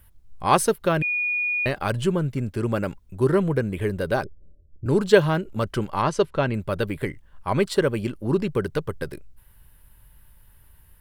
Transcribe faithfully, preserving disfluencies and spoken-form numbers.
ஆசஃப் கானின் அர்ஜுமந்தின் திருமணம் குர்ரமுடன் நிகழ்ந்ததால், நூர்ஜஹான் மற்றும் ஆசஃப் கானின் பதவிகள் அமைச்சரவையில் உறுதிப்படுத்தப்பட்டது.